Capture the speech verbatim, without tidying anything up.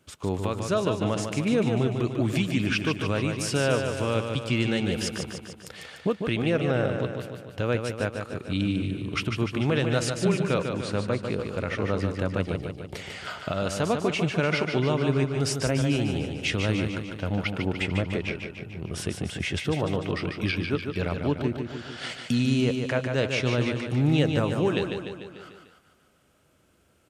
вокзала в Москве мы бы увидели, что творится в Питере на Невском. Вот примерно, вот, давайте так, и чтобы вы понимали, насколько у собаки хорошо развито обоняние. Собака очень хорошо улавливает настроение человека, потому что, в общем, опять же, с этим существом оно тоже и живет, и работает. И когда человек недоволен,